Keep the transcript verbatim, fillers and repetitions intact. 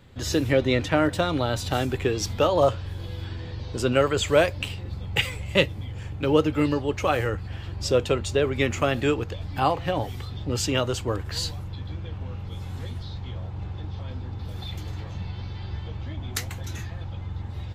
Just sitting here the entire time last time because Bella is a nervous wreck. No other groomer will try her. So I told her today we're going to try and do it without help. Let's see how this works.